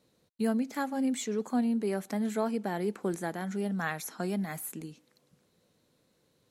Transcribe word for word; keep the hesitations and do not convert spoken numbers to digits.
یا می توانیم شروع کنیم به یافتن راهی برای پل زدن روی مرزهای نسلی.